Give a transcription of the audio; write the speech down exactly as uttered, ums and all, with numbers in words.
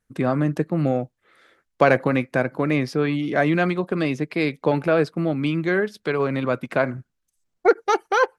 Efectivamente, como para conectar con eso. Y hay un amigo que me dice que Cónclave es como Mean Girls, pero en el Vaticano.